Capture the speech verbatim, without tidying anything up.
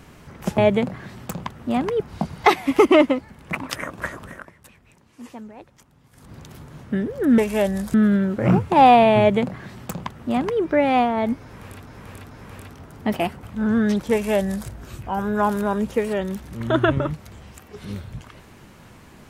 Bread. Yummy. Want some bread? Mmm, bread. Mmm, bread. Yummy bread. Okay. Mmm, chicken. Om nom nom chicken. Mm-hmm.